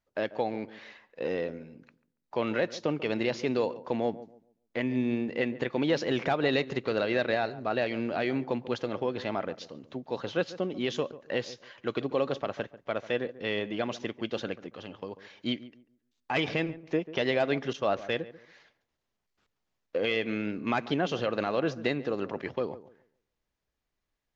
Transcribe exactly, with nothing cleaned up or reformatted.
eh, con, eh, con redstone, que vendría siendo como, en, entre comillas, el cable eléctrico de la vida real, ¿vale? Hay un, hay un compuesto en el juego que se llama redstone. Tú coges redstone y eso es lo que tú colocas para hacer, para hacer eh, digamos, circuitos eléctricos en el juego. Y hay gente que ha llegado incluso a hacer eh, máquinas, o sea, ordenadores dentro del propio juego.